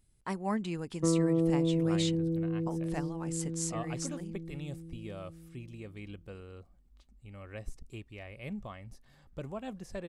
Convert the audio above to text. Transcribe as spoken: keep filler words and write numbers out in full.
I warned you against your infatuation. Oh, fellow, I said seriously. Uh, I could have picked any of the uh, freely available, you know, REST A P I endpoints, but what I've decided